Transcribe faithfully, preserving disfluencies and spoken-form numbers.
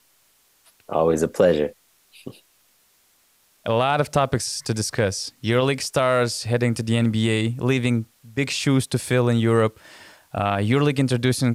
Always a pleasure. A lot of topics to discuss. EuroLeague stars heading to the N B A, leaving big shoes to fill in Europe. Uh, EuroLeague introducing